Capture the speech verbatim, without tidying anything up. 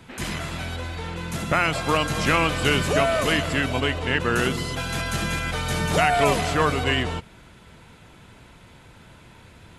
Pass from Jones is complete to Malik Neighbors. Tackled short of the